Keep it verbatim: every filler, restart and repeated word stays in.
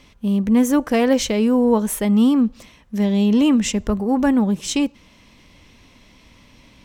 בני זוג כאלה שהיו הרסניים ורעילים, שפגעו בנו רגשית.